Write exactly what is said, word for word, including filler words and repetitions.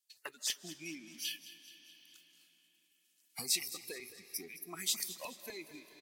En het is goed nieuws. Hij zegt dat tegen de kerk, maar hij zegt het ook tegen